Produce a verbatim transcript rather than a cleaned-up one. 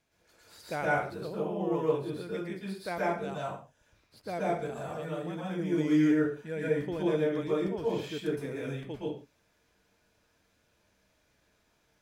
Stop it. Just the whole world. Just, just stop it now. Stop it now. You know, you want to be a leader. You know, you're you pulling everybody, you pull shit together. You pull